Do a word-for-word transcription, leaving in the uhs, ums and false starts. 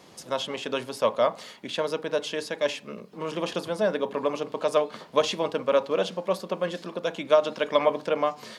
w naszym mieście dość wysoka i chciałem zapytać, czy jest jakaś możliwość rozwiązania tego problemu, żeby pokazał właściwą temperaturę, czy po prostu to będzie tylko taki gadżet reklamowy, który ma